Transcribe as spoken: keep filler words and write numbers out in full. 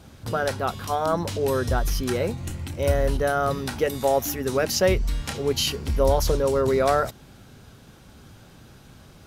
planet dot com or .ca, and um, get involved through the website, which they'll also know where we are.